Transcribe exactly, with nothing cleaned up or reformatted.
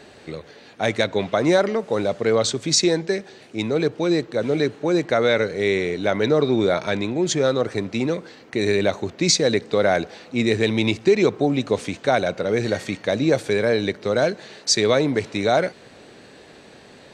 Hay que acompañarlo con la prueba suficiente y no le puede, no le puede caber eh, la menor duda a ningún ciudadano argentino que desde la justicia electoral y desde el Ministerio Público Fiscal, a través de la Fiscalía Federal Electoral, se va a investigar